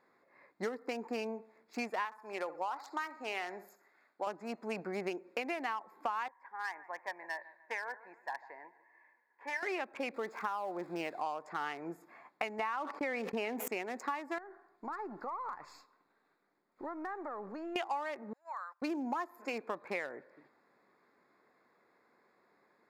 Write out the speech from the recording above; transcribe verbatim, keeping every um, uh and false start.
You're thinking, she's asked me to wash my hands while deeply breathing in and out five times, like I'm in a therapy session. Carry a paper towel with me at all times, and now carry hand sanitizer? My gosh. Remember, we are at war. We must stay prepared.